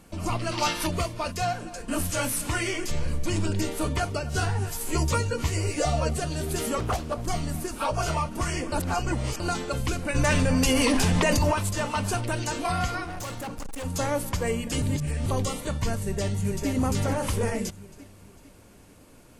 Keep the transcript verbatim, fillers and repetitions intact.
Problem whatsoever, girl, no stress free. We will be together, just you and me. My genesis, your the promises, I want my free. That's how we not the flipping enemy. Then watch them a chat and a war. But I put you first, baby. If I was the president, you'd be my first lady.